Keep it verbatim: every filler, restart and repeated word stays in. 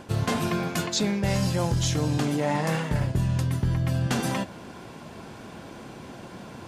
竟没有出演。